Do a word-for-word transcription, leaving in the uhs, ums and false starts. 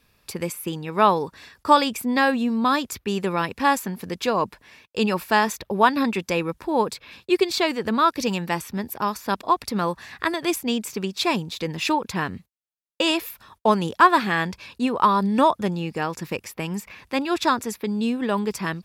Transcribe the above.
to this senior role. Colleagues know you might be the right person for the job. In your first one hundred day report, you can show that the marketing investments are suboptimal and that this needs to be changed in the short term. If, on the other hand, you are not the new girl to fix things, then your chances for new longer-term